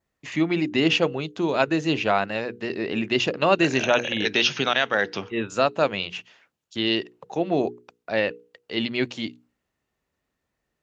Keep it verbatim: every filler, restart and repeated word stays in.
filme ele deixa muito a desejar, né? De- Ele deixa, não a desejar É, de. deixa o final em aberto. Exatamente. Que como é, ele meio que